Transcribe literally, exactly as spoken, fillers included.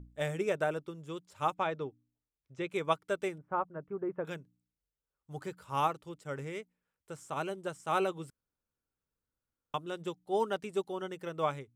अहिड़ी अदालतुनि जो छा फ़ाइदो जेके वक़्त ते इंसाफ़ नथियूं ॾेई सघनि। मूंखे ख़ार थो चढ़े त सालनि जा साल गुज़िरी आहिनि, मामलनि जो को नतीजो कोन निकिरंदो आहे।